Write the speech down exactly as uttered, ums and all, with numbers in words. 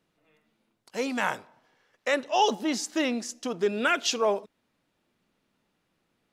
Amen. And all these things to the natural